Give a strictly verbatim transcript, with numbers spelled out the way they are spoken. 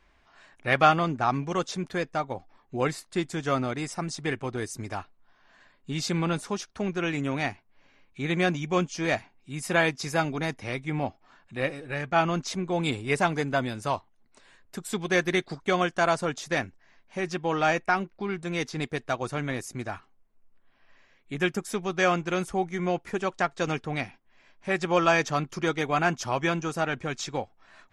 레바논 남부로 침투했다고 월스트리트 저널이 삼십 일 보도했습니다. 이 신문은 소식통들을 인용해 이르면 이번 주에 이스라엘 지상군의 대규모 레, 레바논 침공이 예상된다면서 특수부대들이 국경을 따라 설치된 헤즈볼라의 땅굴 등에 진입했다고 설명했습니다. 이들 특수부대원들은 소규모 표적 작전을 통해 헤즈볼라의 전투력에 관한 저변 조사를 펼치고